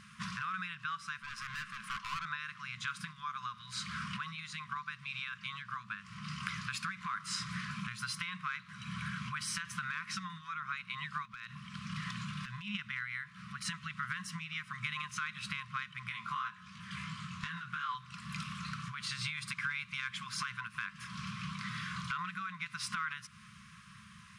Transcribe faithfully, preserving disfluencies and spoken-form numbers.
An automated valve siphon is a method for automatically adjusting water levels when using grow bed media in your grow bed. There's three parts. There's the standpipe, which sets the maximum water height in your grow bed. The media barrier, which simply prevents media from getting inside your standpipe and getting caught. And the bell, which is used to create the actual siphon effect. I'm going to go ahead and get this started.